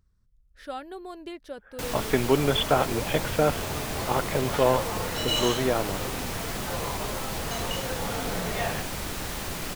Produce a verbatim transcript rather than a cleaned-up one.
Aus den Bundesstaaten Texas, Arkansas und Louisiana.